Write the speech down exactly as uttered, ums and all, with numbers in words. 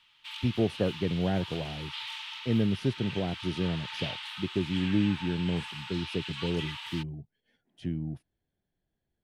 people start getting radicalized, and then the system collapses in on itself because you lose your most basic ability to to